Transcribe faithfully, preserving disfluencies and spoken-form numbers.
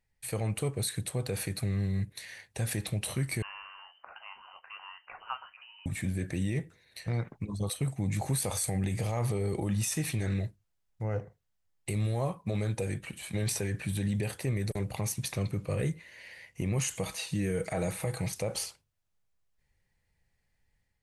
différent de toi parce que toi, t'as fait ton, t'as fait ton truc euh, où tu devais payer Hmm. dans un truc où du coup ça ressemblait grave euh, au lycée finalement. Ouais. Et moi, bon même t'avais plus, même si t'avais plus de liberté, mais dans le principe c'était un peu pareil. Et moi je suis parti euh, à la fac en STAPS.